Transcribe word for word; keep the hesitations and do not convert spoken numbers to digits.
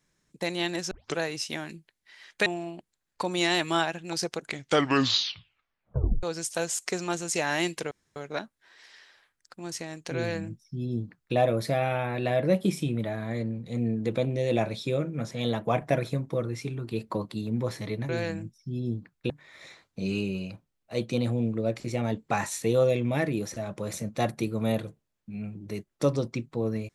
tenían esa tradición, pero comida de mar, no sé por qué. Tal vez, Vos estás que es más hacia adentro, ¿verdad? Como hacia adentro Eh, del... sí, claro, o sea, la verdad es que sí, mira, en, en- depende de la región, no sé, en la cuarta región, por decirlo, que es Coquimbo, Serena, que del- sí, eh, ahí tienes un lugar que se llama el Paseo del Mar y, o sea, puedes sentarte y comer mm, de todo tipo